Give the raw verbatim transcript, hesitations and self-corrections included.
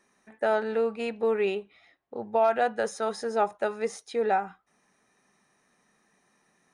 the Lugiburi, who bordered the sources of the Vistula.